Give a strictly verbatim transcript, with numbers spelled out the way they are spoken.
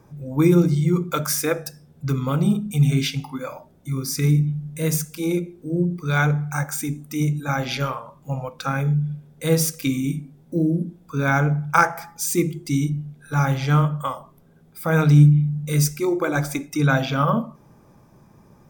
Will you accept the money in Haitian Creole? You will say, est-ce que ou pral accepter l'argent? One more time. Est-ce que ou pral accepter l'argent? Finally, est-ce que ou pral accepter l'argent?